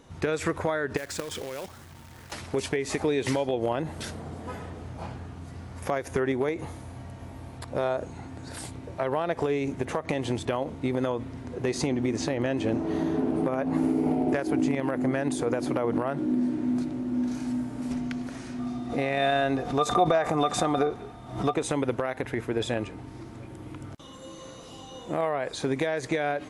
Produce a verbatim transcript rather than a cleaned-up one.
Does require Dexos oil, which basically is Mobil one. five thirty weight. Uh, ironically, the truck engines don't, even though they seem to be the same engine. But that's what G M recommends, so that's what I would run. And let's go back and look some of the look at some of the bracketry for this engine. All right, so the guy's got